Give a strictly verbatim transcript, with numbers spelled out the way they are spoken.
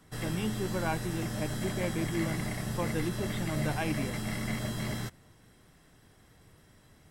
A newspaper article had prepared everyone for the reception of the idea.